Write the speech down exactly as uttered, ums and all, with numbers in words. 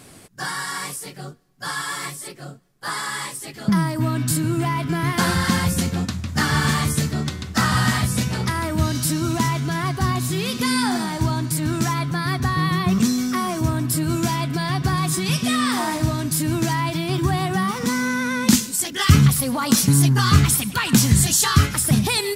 Bicycle, bicycle, bicycle. I want to ride my bicycle, bicycle, bicycle. I want to ride my bicycle. I want to ride my bike. I want to ride my bicycle. I want to ride it where I like. You say black, I say white. You say bar, I say bite. You say shark, I say him.